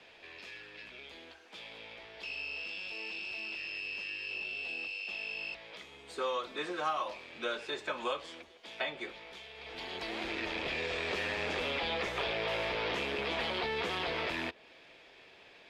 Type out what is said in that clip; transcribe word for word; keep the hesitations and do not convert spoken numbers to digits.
So this is how the system works. Thank you.